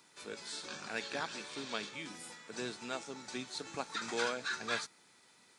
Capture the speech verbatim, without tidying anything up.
and it got me through my youth. But there's nothing beats a plucking boy. I got